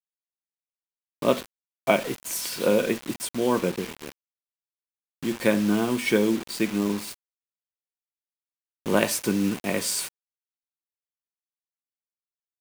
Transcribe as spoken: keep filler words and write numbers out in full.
But uh, it's uh, it, it's more better here. You can now show signals less than S